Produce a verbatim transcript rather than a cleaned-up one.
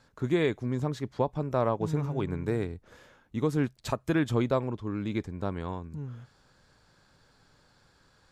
그게 국민 상식에 부합한다라고 음. 생각하고 있는데 이것을 잣대를 저희 당으로 돌리게 된다면 음.